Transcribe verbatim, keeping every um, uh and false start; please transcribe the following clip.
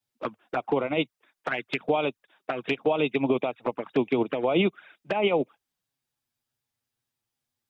د کورنۍ تریخوالی تلخیخوالی چې موږ تاسو په پښتو کې ورته وایو دا یو